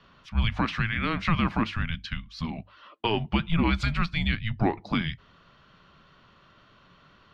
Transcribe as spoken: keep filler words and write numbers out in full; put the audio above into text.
It's really frustrating, and I'm sure they're frustrated too. So, um, but you know, it's interesting that you brought Clay.